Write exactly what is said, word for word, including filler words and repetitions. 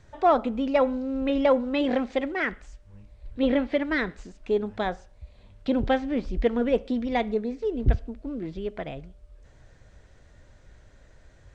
Pouco, diz-lhe a um meio, meio renfermante. Meio renfermante, que não passa, que não passa bem, per me vedere che i villaggi vicini, non passa come si parla.